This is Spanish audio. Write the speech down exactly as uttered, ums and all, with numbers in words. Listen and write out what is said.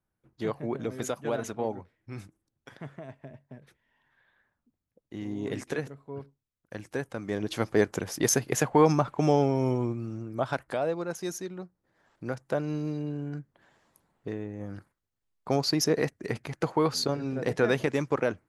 Yo jugué- lo Yo, empecé a yo jugar hace poco. tampoco. Y el Uy, ¿qué tres otro juego? el tres también, el Age of Empires tres. Y ese, ese juego es más como, mm, más arcade, por así decirlo. No es tan... eh, ¿cómo se dice? Es, es que estos juegos ¿De son estrategia a estrategia? tiempo real.